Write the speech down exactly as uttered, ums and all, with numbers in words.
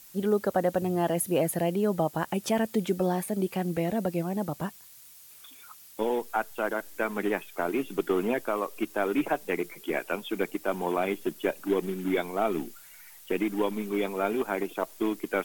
Dulu kepada pendengar S B S Radio, Bapak, acara tujuh belasan di Canberra bagaimana, Bapak? Oh, acara kita meriah sekali. Sebetulnya kalau kita lihat dari kegiatan, sudah kita mulai sejak dua minggu yang lalu. Jadi dua minggu yang lalu, hari Sabtu kita